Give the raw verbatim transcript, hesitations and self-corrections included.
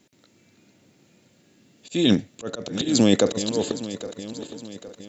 фильм про катаклизмы и катастрофы